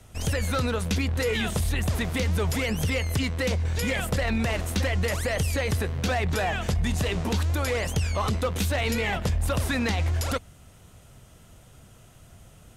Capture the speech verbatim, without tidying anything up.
Sezon rozbity, już wszyscy wiedzą, więc wiedz i ty. Jestem Mercedes S sześćset, baby. D J Buch tu jest, on to przejmie. Co synek? To